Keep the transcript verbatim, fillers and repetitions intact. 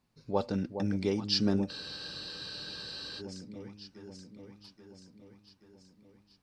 What an engagement.